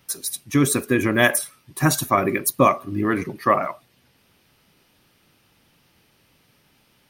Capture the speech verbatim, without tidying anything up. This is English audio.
Joseph Desjardins testified against Buck in the original trial.